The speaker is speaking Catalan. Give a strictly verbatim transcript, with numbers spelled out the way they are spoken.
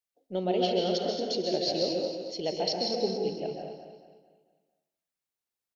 No mereix la nostra consideració si la tasca és acomplida.